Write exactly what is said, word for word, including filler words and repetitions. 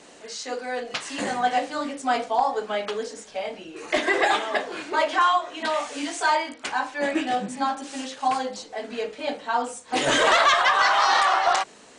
the sugar and the teeth, and like I feel like it's my fault with my delicious candy. You know? Like how, you know, you decided after, you know, not to finish college and be a pimp. How's... how's